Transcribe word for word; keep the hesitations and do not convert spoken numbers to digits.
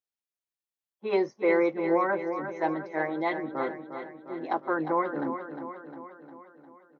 He is buried in Warriston Cemetery in Edinburgh, in the Upper Northern.